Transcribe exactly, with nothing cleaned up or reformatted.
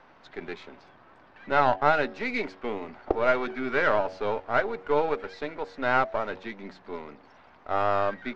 conditions. Now, on a jigging spoon, what I would do there also, I would go with a single snap on a jigging spoon. Um,